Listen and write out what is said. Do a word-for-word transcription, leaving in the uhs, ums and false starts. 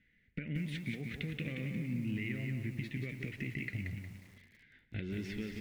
bei uns gemacht hat. Leon, wie bist du überhaupt auf die Idee gekommen? Also es war